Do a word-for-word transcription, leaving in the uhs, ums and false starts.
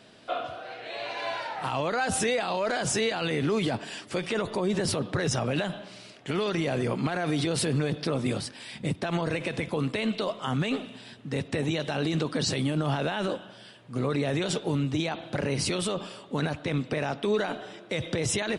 Ahora sí, ahora sí, aleluya. Fue que los cogí de sorpresa, ¿verdad? Gloria a Dios, maravilloso es nuestro Dios. Estamos requete contentos, amén, de este día tan lindo que el Señor nos ha dado. Gloria a Dios, un día precioso, unas temperaturas especiales